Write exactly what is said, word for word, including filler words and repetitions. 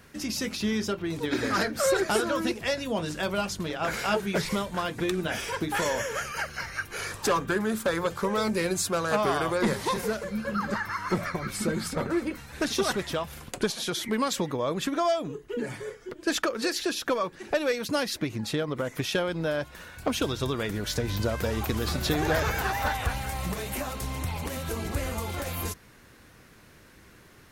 twenty-six years I've been doing this. I'm so and sorry. I don't think anyone has ever asked me, have, have you smelt my boona before? John, do me a favour, come round here and smell our oh. boona, will you? I'm so sorry. Let's just switch off. Just, just, we might as well go home. Should we go home? Yeah. Just go, just, just go home. Anyway, it was nice speaking to you on the Breakfast Show, and uh, I'm sure there's other radio stations out there you can listen to. Uh,